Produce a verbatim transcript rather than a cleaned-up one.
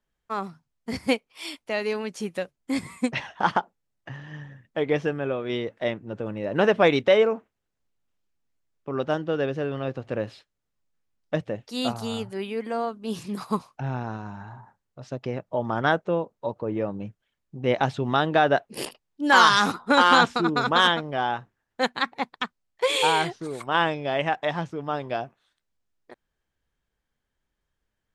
Oh, te odio muchito. Es que ese me lo vi, eh, no tengo ni idea. No es de Fairy Tail, por lo tanto debe ser de uno de estos tres. Este. Kiki, Ah, do you love me? No. ah. O sea que o Manato o Koyomi. De Azumanga. Da... As, No. Azumanga. Azumanga. Es, a- es Azumanga.